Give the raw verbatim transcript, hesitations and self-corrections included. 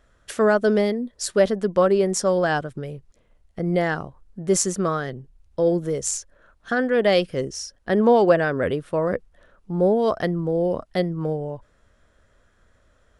for other men, sweated the body and soul out of me. And now, this is mine, all this, hundred acres, and more when I'm ready for it, more and more and more.